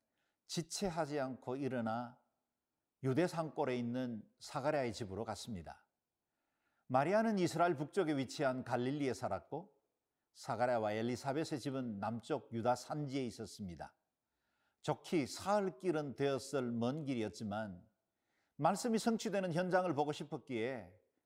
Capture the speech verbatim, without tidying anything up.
지체하지 않고 일어나 유대 산골에 있는 사가랴의 집으로 갔습니다. 마리아는 이스라엘 북쪽에 위치한 갈릴리에 살았고 사가랴와 엘리사벳의 집은 남쪽 유다 산지에 있었습니다. 좋기 사흘 길은 되었을 먼 길이었지만 말씀이 성취되는 현장을 보고 싶었기에